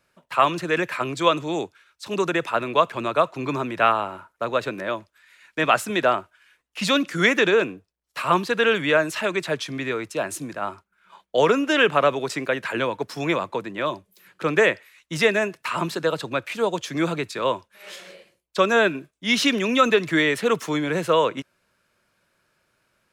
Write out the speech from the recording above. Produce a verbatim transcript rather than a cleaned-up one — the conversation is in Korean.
다음 세대를 강조한 후 성도들의 반응과 변화가 궁금합니다 라고 하셨네요. 네, 맞습니다. 기존 교회들은 다음 세대를 위한 사역이 잘 준비되어 있지 않습니다. 어른들을 바라보고 지금까지 달려왔고 부흥해 왔거든요. 그런데 이제는 다음 세대가 정말 필요하고 중요하겠죠. 저는 이십육 년 된 교회에 새로 부임을 해서